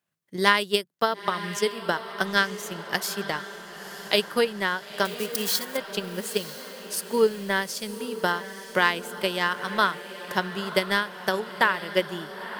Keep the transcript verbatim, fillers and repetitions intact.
ꯂꯥꯏ ꯌꯦꯛꯄ ꯄꯥꯝꯖꯔꯤꯕ ꯑꯉꯥꯡꯁꯤꯡ ꯑꯁꯤꯗ ꯑꯩꯈꯣꯏꯅ ꯀꯝꯄꯤꯇꯤꯁꯟꯅꯆꯤꯡꯕꯁꯤꯡ ꯁ꯭ꯀꯨꯜꯅ ꯁꯤꯟꯕꯤꯕ ꯄ꯭ꯔꯥꯏꯖ ꯀꯌꯥ ꯑꯃ ꯊꯝꯕꯤꯗꯅ ꯇꯧ ꯇꯥꯔꯒꯗꯤ